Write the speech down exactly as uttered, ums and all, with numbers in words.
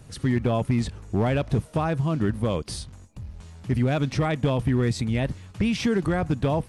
for your Dolphies, right up to five hundred votes. If you haven't tried Dolphy Racing yet, be sure to grab the Dolphy